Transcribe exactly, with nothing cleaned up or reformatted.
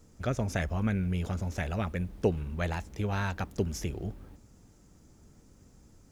ก็สงสัยเพราะมันมีความสงสัยระหว่างเป็นตุ่มไวรัสที่ว่ากับตุ่มสิว